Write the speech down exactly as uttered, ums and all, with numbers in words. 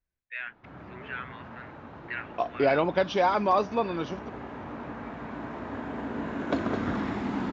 بتاع بس هو مش اعمى اصلا. بتاع هو آه، يعني هو ما كانش اعمى اصلا، انا شفت.